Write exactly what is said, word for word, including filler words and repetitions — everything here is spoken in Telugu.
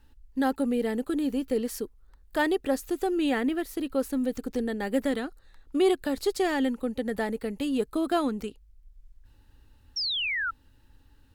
నాకు మీరనుకునేది తెలుసు, కానీ ప్రస్తుతం మీ యానివర్సరీ కోసం వెతుకుతున్న నగ ధర మీరు ఖర్చు చేయాలనుకుంటున్న దానికంటే ఎక్కువగా ఉంది.